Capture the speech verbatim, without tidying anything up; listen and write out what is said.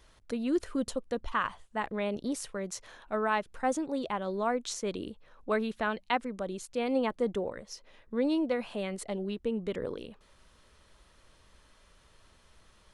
The youth who took the path that ran eastwards arrived presently at a large city, where he found everybody standing at the doors, wringing their hands and weeping bitterly.